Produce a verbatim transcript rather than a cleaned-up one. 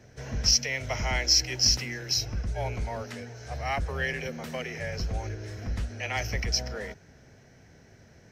stand behind skid steers on the market. I've operated it, my buddy has one, and I think it's great.